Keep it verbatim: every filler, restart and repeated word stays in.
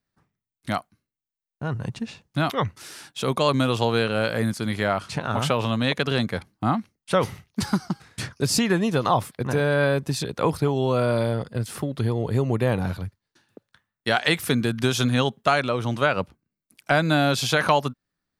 Ja. Ja, netjes. Ja. Oh. Is ook al inmiddels alweer uh, eenentwintig jaar. Ja. Mag zelfs in Amerika drinken. Huh? Zo. Dat zie je er niet aan af. Het, nee. uh, het, is, het oogt heel... Uh, het voelt heel, heel modern eigenlijk. Ja, ik vind dit dus een heel tijdloos ontwerp. En uh, ze zeggen altijd...